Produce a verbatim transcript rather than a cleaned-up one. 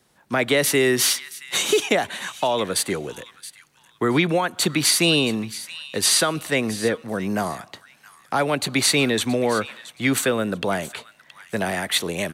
My guess is, yeah, all of us deal with it, where we want to be seen as something that we're not. I want to be seen as more you fill in the blank than I actually am.